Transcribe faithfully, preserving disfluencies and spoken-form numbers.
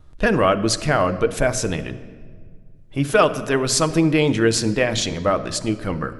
Penrod was cowed but fascinated. He felt that there was something dangerous and dashing about this newcomer.